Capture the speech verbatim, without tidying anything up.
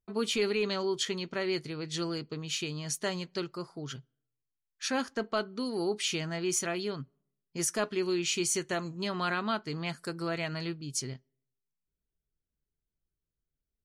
В рабочее время лучше не проветривать жилые помещения, станет только хуже. Шахта поддува общая на весь район, и скапливающиеся там днем ароматы, мягко говоря, на любителя.